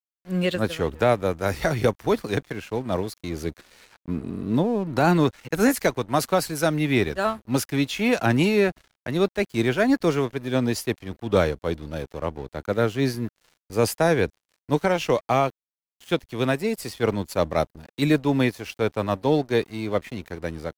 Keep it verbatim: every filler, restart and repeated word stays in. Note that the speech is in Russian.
Не Значок, разговаривать. да-да-да. Я я понял, я перешел на русский язык. М, ну да, ну, это знаете как, вот Москва слезам не верит. Да. Москвичи, они они вот такие. Рижане тоже в определенной степени: куда я пойду на эту работу? А когда жизнь заставит. Ну хорошо, а все-таки вы надеетесь вернуться обратно? Или думаете, что это надолго и вообще никогда не закончится?